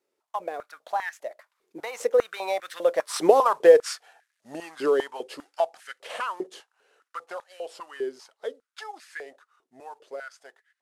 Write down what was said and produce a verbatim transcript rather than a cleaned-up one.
amount of plastic. Basically, being able to look at smaller bits means you're able to up the count, but there also is, I do think, more plastic